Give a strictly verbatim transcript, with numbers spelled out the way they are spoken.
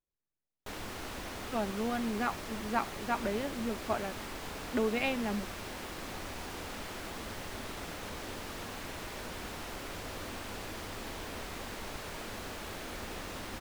Chuẩn luôn, giọng giọng giọng đấy được gọi là đối với em là một